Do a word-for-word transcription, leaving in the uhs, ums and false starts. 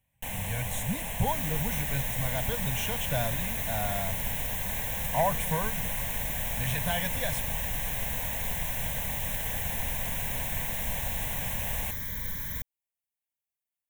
Il y a un dîner de poule, là. Moi, je, je me rappelle d'une shot, j'étais allé à Hartford, mais j'étais arrêté à ce point.